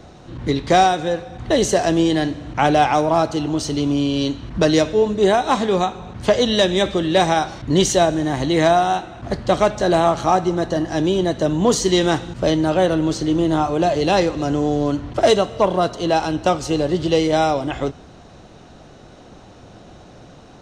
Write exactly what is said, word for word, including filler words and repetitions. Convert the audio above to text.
الكافر ليس أمينا على عورات المسلمين، بل يقوم بها أهلها، فإن لم يكن لها نساء من أهلها اتخذت لها خادمة أمينة مسلمة، فإن غير المسلمين هؤلاء لا يؤمنون. فإذا اضطرت إلى أن تغسل رجليها ونحو